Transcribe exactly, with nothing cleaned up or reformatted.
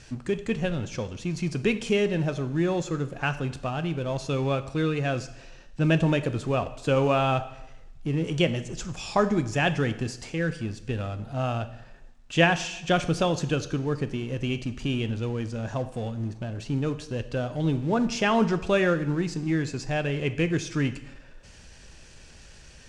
Good, good head on his shoulders. He's, he's a big kid and has a real sort of athlete's body, but also uh, clearly has the mental makeup as well. So uh, it, again, it's, it's sort of hard to exaggerate this tear he has been on. Uh, Josh, Josh Masellis, who does good work at the at the A T P and is always uh, helpful in these matters, he notes that uh, only one challenger player in recent years has had a, a bigger streak